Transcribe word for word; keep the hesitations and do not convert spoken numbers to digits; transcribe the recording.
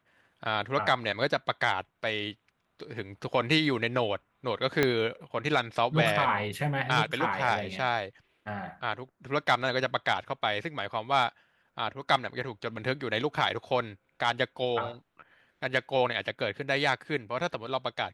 อ่าธุรกรรมเนี่ยมันก็จะประกาศไปถึงทุกคนที่อยู่ในโหนดโหนดก็คือคนที่รันซอฟต์แวร์ลูกข่ายใช่ไหมอ่าเป็นลูกข่ายใช่อ่าอ่าทุกธุรกรรมนั้นก็จะประกาศเข้าไปซึ่งหมายความว่าอ่าธุรกรรมเนี่ยมันจะถูกจดบันทึกอยู่ในลูกข่ายทุกคนการจะโกงการจะโกงเนี่ยอาจจะเกิดขึ้นได้ยากขึ้นเพราะถ้าสมมติเราประกาศ